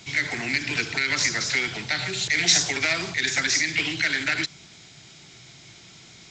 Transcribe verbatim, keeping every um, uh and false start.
con aumento de pruebas y rastreo de contagios. Hemos acordado el establecimiento de un calendario